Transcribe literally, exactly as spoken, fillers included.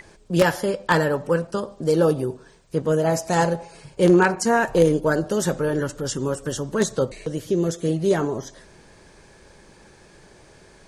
viaje al aeropuerto de Loiu, que podrá estar en marcha en cuanto se aprueben los próximos presupuestos. Dijimos que iríamos